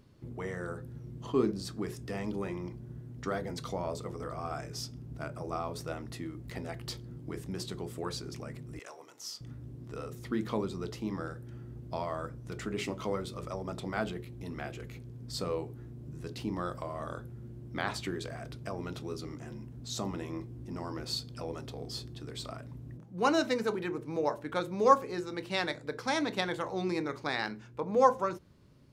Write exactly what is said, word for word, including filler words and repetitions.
wear hoods with dangling dragon's claws over their eyes that allows them to connect with mystical forces like the elements. The three colors of the Temur are the traditional colors of elemental magic in Magic. So the Temur are masters at elementalism and summoning enormous elementals to their side. One of the things that we did with Morph, because Morph is the mechanic, the clan mechanics are only in their clan, but Morph runs